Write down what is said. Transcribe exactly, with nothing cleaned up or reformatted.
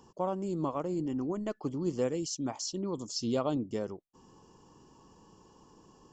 Meqqran i yimeɣriyen-nwen akked wid ara yesmeḥsen i uḍebsi-a aneggaru.